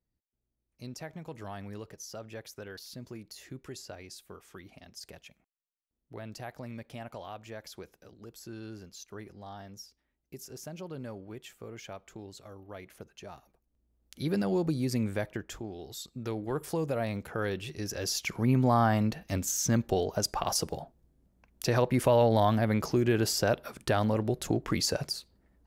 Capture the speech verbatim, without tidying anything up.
In technical drawing, we look at subjects that are simply too precise for freehand sketching. When tackling mechanical objects with ellipses and straight lines, it's essential to know which Photoshop tools are right for the job. Even though we'll be using vector tools, the workflow that I encourage is as streamlined and simple as possible. To help you follow along, I've included a set of downloadable tool presets.